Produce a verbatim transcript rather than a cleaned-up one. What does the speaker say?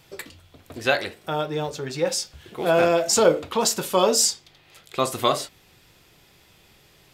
Exactly. Uh, the answer is yes. Of course uh, so, cluster fuzz. Cluster fuzz.